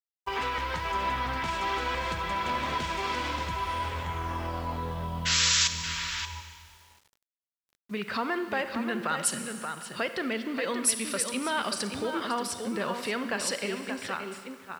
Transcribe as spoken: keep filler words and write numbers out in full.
Willkommen bei Bühnenwahnsinn. Heute melden wir uns wie fast immer aus dem Probenhaus in der Orpheumgasse elf in Graz.